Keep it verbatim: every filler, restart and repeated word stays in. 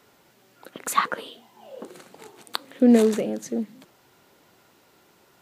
Exactly. Who knows the answer?